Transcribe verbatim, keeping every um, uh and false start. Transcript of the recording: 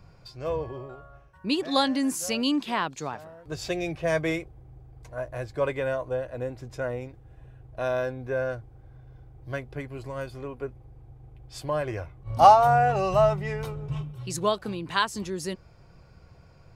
Snow. Meet London's singing cab driver. The singing cabbie uh, has got to get out there and entertain and uh, make people's lives a little bit smilier. I love you. He's welcoming passengers in.